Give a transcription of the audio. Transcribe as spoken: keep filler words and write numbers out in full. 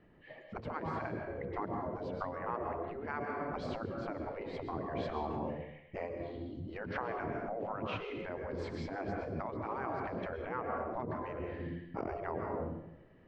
That's why I said, we talked about this early on, like you have a certain set of beliefs about yourself, and you're trying to overachieve them with success, that those dials get turned down. Look, I mean, uh, you know,